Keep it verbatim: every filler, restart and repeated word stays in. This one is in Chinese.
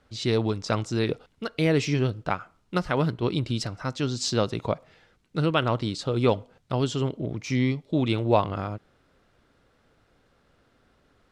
一些文章之类的，那 A I 的需求就很大。那台湾很多硬体厂它就是吃到这一块，那说半导体车用，然后或者说 五 G 互联网啊，